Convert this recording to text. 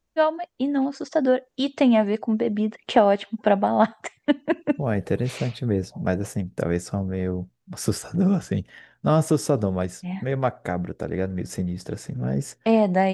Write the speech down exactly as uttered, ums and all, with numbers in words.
Calma e não assustador. E tem a ver com bebida, que é ótimo pra balada. Pô, é interessante mesmo, mas assim, talvez só meio assustador, assim. Não assustador, mas É. meio macabro, tá ligado? Meio sinistro, assim, mas. É, daí